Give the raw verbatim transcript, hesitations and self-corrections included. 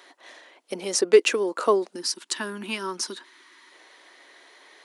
In his habitual coldness of tone, he answered,